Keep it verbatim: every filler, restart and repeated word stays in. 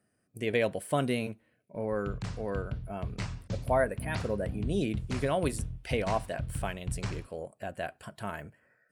the available funding or or um, acquire the capital that you need, you can always pay off that financing vehicle at that time.